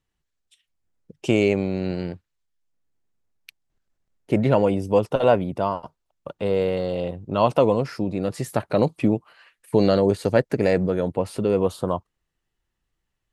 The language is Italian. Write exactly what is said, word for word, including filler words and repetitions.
che, mh, che diciamo gli svolta la vita e una volta conosciuti non si staccano più, fondano questo Fight Club che è un posto dove possono